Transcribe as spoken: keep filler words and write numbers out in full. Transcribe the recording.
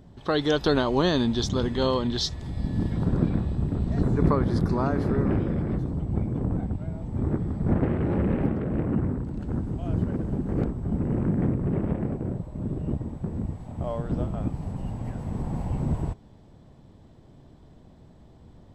Probably get up there in that wind and just let it go and just, it'll probably just glide forever. Oh, where's that?